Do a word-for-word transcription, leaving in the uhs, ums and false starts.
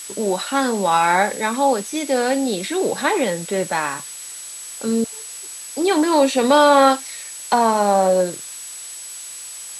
武汉玩儿，然后我记得你是武汉人，对吧？嗯，你有没有什么，呃